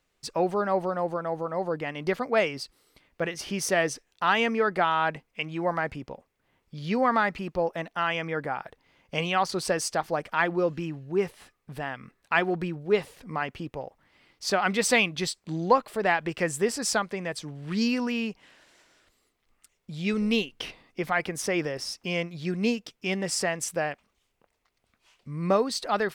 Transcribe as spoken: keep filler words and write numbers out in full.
over and over and over and over and over again in different ways. But it's, he says, I am your God and you are my people. You are my people and I am your God. And he also says stuff like, I will be with them. I will be with my people. So I'm just saying, just look for that, because this is something that's really unique, if I can say this, in unique in the sense that most other